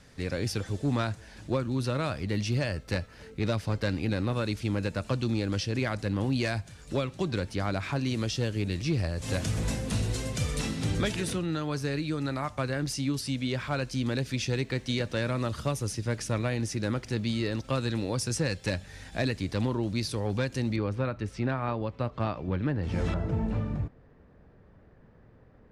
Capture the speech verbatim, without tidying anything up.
لرئيس الحكومة والوزراء إلى الجهات، إضافة إلى النظر في مدى تقدم المشاريع التنموية والقدرة على حل مشاغل الجهات. مجلس وزاري انعقد أمس يوصي بإحالة ملف شركة الطيران الخاصة سيفاكس لاينز إلى مكتب إنقاذ المؤسسات التي تمر بصعوبات بوزارة الصناعة والطاقة والمناجم.